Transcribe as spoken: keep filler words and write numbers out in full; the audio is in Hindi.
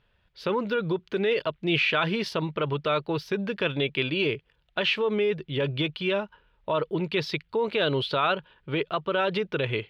समुद्रगुप्त ने अपनी शाही संप्रभुता को सिद्ध करने के लिए अश्वमेध यज्ञ किया और उनके सिक्कों के अनुसार वे अपराजित रहे।